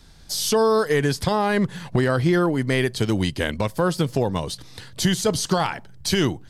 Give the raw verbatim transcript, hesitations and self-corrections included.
Sir, it is time. We are here. We've made it to the weekend. But first and foremost, to subscribe to